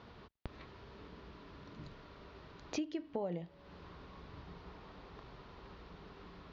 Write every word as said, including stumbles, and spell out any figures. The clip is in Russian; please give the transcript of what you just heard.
tiki поле